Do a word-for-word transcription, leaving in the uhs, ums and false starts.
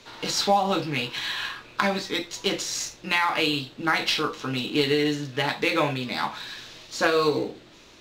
it swallowed me. I was, it, it's now a nightshirt for me. It is that big on me now. So,